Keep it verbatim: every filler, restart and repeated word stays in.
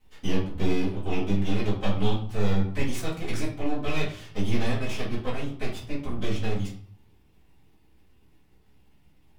jak by volby měly dopadnout. Ty výsledky exit polů byly jiné, než jak vypadají teď ty průběžné výsledky.